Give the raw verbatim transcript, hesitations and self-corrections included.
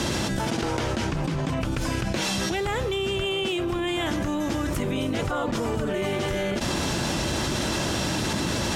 Welani mwayangu tibine kobure